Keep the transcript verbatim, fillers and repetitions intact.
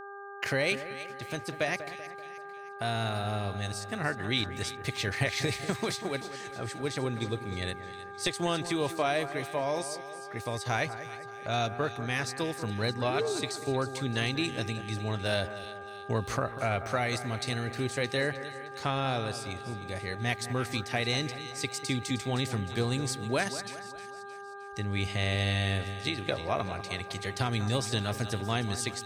Cray, defensive back. Uh, man, this is kind of hard to read, this picture, actually. I wish I, would, I wish I wouldn't be looking at it. six one, two oh five, Great Falls. Great Falls High. Uh, Burke Mastel from Red Lodge, six four, two ninety. I think he's one of the more pr uh, prized Montana recruits right there. Uh, let's see, who we got here? Max Murphy, tight end, six two, two twenty from Billings West. Then we have, geez, we got a lot of Montana kids here. Tommy Nilsson, offensive lineman, six